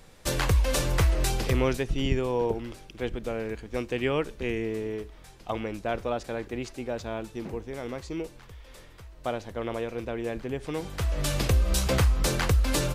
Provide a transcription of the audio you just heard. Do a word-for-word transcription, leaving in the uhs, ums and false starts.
Hemos decidido, respecto a la ejercicio anterior, eh, aumentar todas las características al cien por cien, al máximo, para sacar una mayor rentabilidad del teléfono.